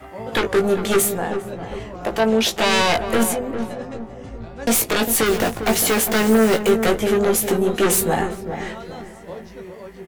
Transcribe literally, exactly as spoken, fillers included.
поднебесная, потому что десять процентов, а все остальное это девяносто небесное.